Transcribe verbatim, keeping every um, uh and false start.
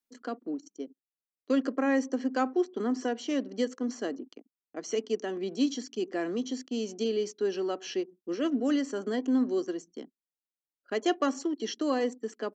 в капусте. Только про аистов и капусту нам сообщают в детском садике, а всякие там ведические, кармические изделия из той же лапши уже в более сознательном возрасте. Хотя, по сути, что аисты с капустой?